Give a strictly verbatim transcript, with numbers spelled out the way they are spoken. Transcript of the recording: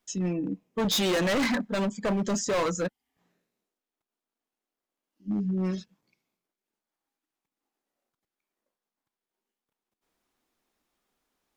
assim, por dia, né? Para não ficar muito ansiosa. Uhum.